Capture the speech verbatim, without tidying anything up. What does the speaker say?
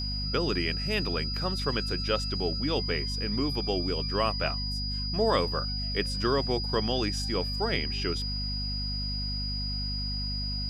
Ability and handling comes from its adjustable wheelbase and movable wheel dropouts. Moreover, its durable chromoly steel frame shows